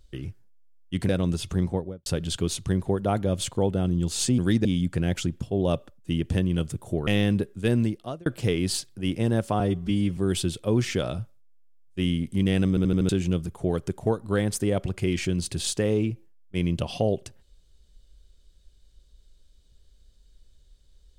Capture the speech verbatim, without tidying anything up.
You can head on the Supreme Court website. Just go to supreme court dot gov, scroll down, and you'll see, read that. You can actually pull up the opinion of the court. And then the other case, the N F I B versus OSHA, the unanimous decision of the court, the court grants the applications to stay, meaning to halt,